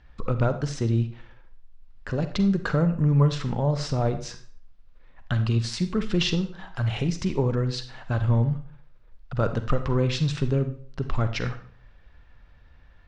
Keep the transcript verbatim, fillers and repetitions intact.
about the city, collecting the current rumors from all sides, and gave superficial and hasty orders at home about the preparations for their departure.